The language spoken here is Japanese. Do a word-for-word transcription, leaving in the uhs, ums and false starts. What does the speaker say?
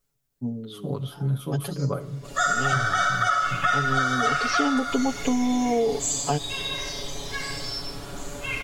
うん、そうですね。そうすれ私、ばいいんですね。あの、私はもともと、あ